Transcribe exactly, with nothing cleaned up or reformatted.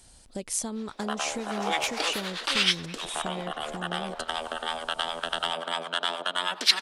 like some unshriven trivial king of fire crawling.